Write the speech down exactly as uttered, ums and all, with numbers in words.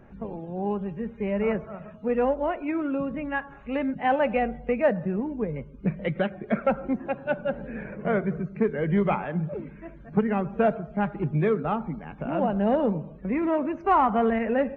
Oh, this is serious. We don't want you losing that slim, elegant figure, do we? Exactly. Oh, Missus Kiddo, do you mind? Putting on surplus fat is no laughing matter. Oh, I know. Have you noticed Father lately?